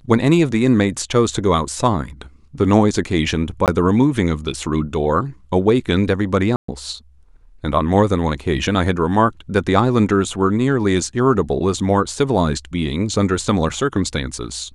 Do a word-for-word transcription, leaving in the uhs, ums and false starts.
When any of the inmates chose to go outside, the noise occasioned by the removing of this rude door awakened everybody else. And on more than one occasion I had remarked that the islanders were nearly as irritable as more civilized beings under similar circumstances.